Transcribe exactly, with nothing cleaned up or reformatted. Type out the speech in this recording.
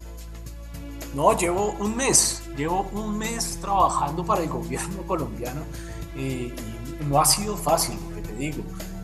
No, llevo un mes, llevo un mes trabajando para el gobierno colombiano eh, y no ha sido fácil, lo que te digo.